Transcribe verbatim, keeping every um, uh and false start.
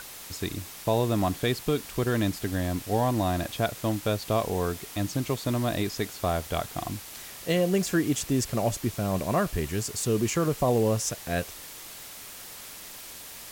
Follow them on Facebook, Twitter, and Instagram, or online at chat film fest dot org and central cinema eight six five dot com. And links for each of these can also be found on our pages, so be sure to follow us at